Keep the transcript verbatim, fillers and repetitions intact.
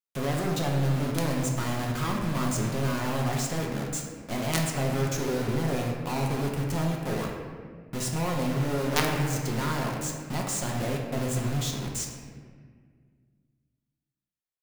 The Reverend Gentleman begins by an uncompromising denial of our statements, and ends by virtually admitting all that we contend for. This morning we will learn his denials, next Sunday, but his admissions.